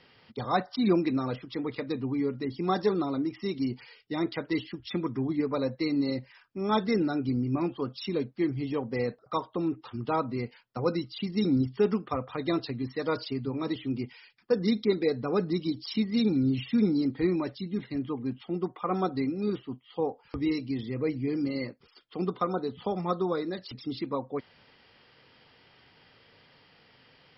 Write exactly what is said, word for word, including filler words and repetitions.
야치 용기 나라 슈침보 캡데 두고 요데 히마젤 나라 믹시기 양 캡데 슈침보 두고 요발라 때네 나데 난기 미망소 치라 겸 히조베 각돔 탐자데 다와디 치지 니서둑 파 파경 책이 세라 제도 나디 슝기 다디케베 다와디기 치지 니슈니 페미마 치주 펜조기 총도 파라마데 뉴스 초 비에기 제바 요메 총도 파라마데 초 마도와이나 치친시바고